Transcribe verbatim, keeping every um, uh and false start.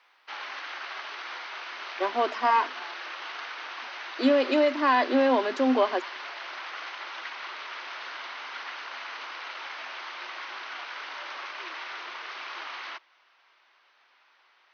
然后他，因为因为他因为我们中国好像。